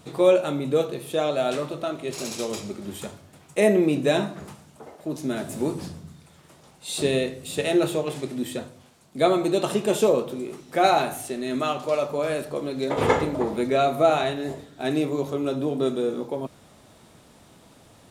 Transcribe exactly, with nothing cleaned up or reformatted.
כל המידות אפשר להעלות אותם כי יש להם שורש בקדושה. אין מידה, חוץ מהעצבות, ש... שאין לה שורש בקדושה. גם המידות הכי קשות, כעס, שנאמר כל הכועס, כל מיני גאים שותים בו, וגאווה, אני והוא יכולים לדור במקום אחר.